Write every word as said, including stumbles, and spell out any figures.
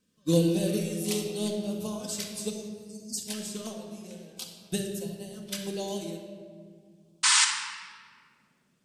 گلریزی قلب پاشید جاییز خوشحالیه به تن مولایه